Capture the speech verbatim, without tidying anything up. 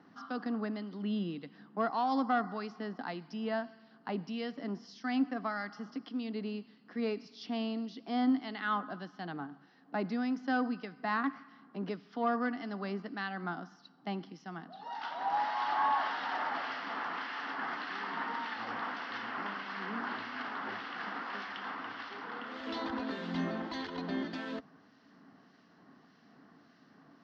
Spoken women lead, where all of our voices, idea, ideas, and strength of our artistic community creates change in and out of the cinema. By doing so, we give back and give forward in the ways that matter most. Thank you so much.